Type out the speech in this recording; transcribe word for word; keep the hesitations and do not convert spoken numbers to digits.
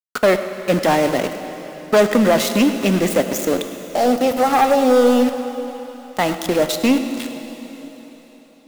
her entire life. Welcome Rashni in this episode. Thank you for having me. Thank you Rashni.